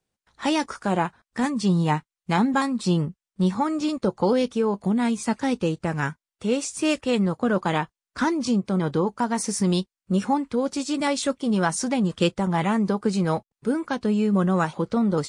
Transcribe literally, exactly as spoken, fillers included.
早くから漢人や南蛮人、日本人と交易を行い栄えていたが、鄭氏政権の頃から漢人との同化が進み、日本統治時代初期にはすでにケタガラン独自の文化というものはほとんど